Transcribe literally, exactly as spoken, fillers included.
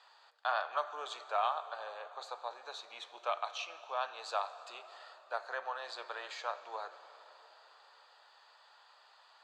Eh, una curiosità, eh, questa partita si disputa a cinque anni esatti da Cremonese Brescia due a